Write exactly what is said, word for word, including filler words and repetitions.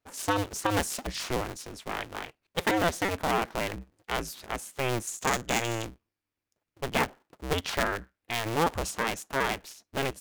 some some assurances, right? Like, if I understand correctly, as as things start getting, we get richer and more precise types, then it's